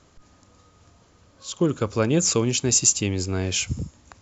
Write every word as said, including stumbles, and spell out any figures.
сколько планет в солнечной системе знаешь